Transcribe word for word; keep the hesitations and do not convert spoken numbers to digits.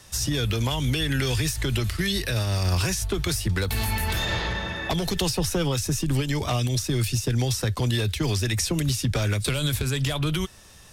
Si demain, mais le risque de pluie euh, reste possible. À Moncontour-sur-Sèvre, Cécile Vrignot a annoncé officiellement sa candidature aux élections municipales. Cela ne faisait guère de doute.